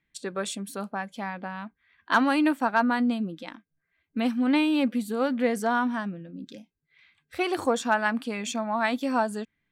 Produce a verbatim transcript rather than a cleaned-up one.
باشیم صحبت کردم، اما اینو فقط من نمیگم. مهمونه این اپیزود رضا هم همینو میگه. خیلی خوشحالم که شماهایی که حاضر